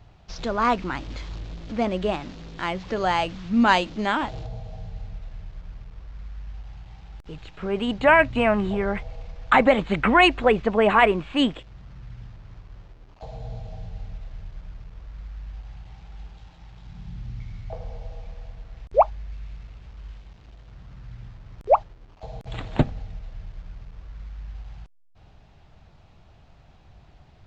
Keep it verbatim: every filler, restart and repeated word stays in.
stalagmite. Then again, I stalagmite not. It's pretty dark down here. I bet it's a great place to play hide and seek.